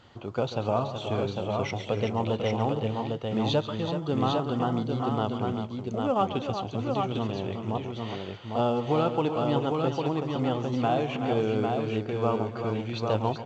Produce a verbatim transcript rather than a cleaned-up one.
En tout cas, ça va, ça ne change pas tellement de la Thaïlande, mais j'appréhende demain, demain midi, demain après-midi, on verra de toute façon, je vous en ai avec moi. Euh, voilà pour les premières impressions, les premières images que j'ai pu voir donc juste avant.